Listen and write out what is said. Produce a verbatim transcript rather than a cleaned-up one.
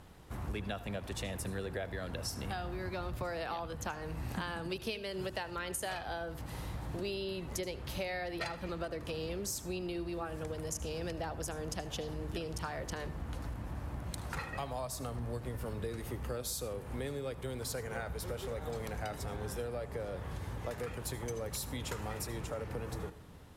leave nothing up to chance and really grab your own destiny? Oh, we were going for it yeah. all the time. Um, we came in with that mindset of we didn't care the outcome of other games. We knew we wanted to win this game, and that was our intention the entire time. I'm Austin. I'm working from Daily Free Press. So mainly like during the second half, especially like going into halftime, was there like a like a particular like speech or mindset you try to put into the